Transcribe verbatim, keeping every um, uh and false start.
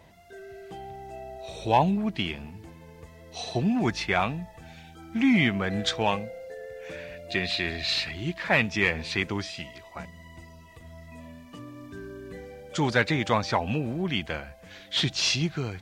黄屋顶，红幕墙，绿门窗，真是谁看见谁都喜欢。住在这幢小木屋里的是七个